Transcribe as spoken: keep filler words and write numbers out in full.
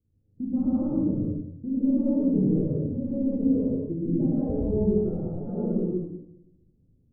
He talks to them. He negotiates with them. He makes a deal. If you die before you're, uh, I would